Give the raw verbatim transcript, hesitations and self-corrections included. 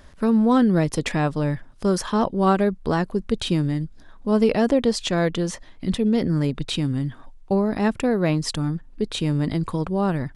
From one, writes a traveler, flows hot water black with bitumen, while the other discharges intermittently bitumen, or, after a rainstorm, bitumen and cold water.